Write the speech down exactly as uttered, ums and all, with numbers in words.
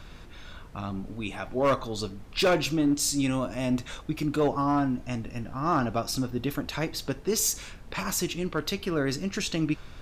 Um, we have oracles of judgments, you know, and we can go on and, and on about some of the different types. But this passage in particular is interesting because